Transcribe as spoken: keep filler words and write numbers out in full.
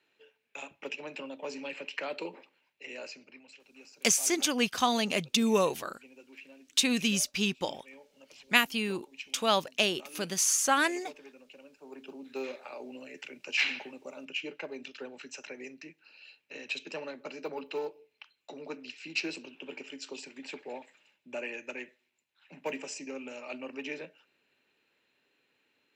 essentially calling a do-over to these people. Matthew twelve eight, for the Son ci aspettiamo una partita molto comunque difficile, soprattutto perché Fritz col servizio può dare, dare un po' di fastidio al, al norvegese.